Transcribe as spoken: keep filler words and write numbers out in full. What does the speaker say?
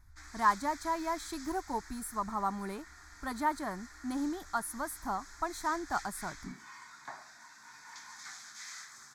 राजाच्या या शीघ्रकोपी स्वभावामुळे प्रजाजन नेहमी अस्वस्थ पण शांत असत.